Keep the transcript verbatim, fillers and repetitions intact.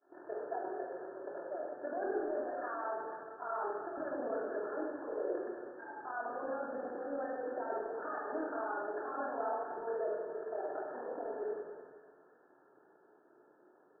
So those of you that have um, particularly worked with high school age, um, will know that in January two thousand ten, um, the Commonwealth Board of Education